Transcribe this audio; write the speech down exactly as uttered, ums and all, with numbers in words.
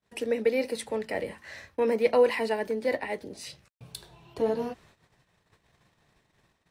المهبليه اللي كتكون كارهه. المهم هذه اول حاجه غادي ندير، عاد نجي.